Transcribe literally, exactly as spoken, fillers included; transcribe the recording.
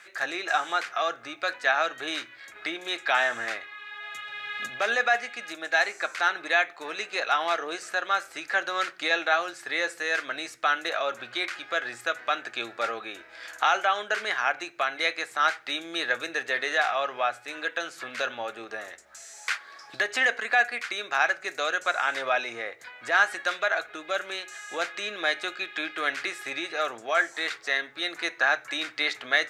खलील अहमद और दीपक चाहर भी टीम में कायम है। बल्लेबाजी की जिम्मेदारी कप्तान विराट कोहली के अलावा रोहित शर्मा, शिखर धवन, केएल राहुल, श्रेयस अय्यर, मनीष पांडे और विकेट कीपर ऋषभ पंत के ऊपर होगी। ऑलराउंडर में हार्दिक पांड्या के साथ टीम में रविंद्र जडेजा और वाशिंगटन सुंदर मौजूद हैं। दक्षिण अफ्रीका की टीम भारत के दौरे पर आने वाली है, जहां सितंबर अक्टूबर में वह तीन मैचों की टी ट्वेंटी सीरीज और वर्ल्ड टेस्ट चैंपियन के तहत तीन टेस्ट मैच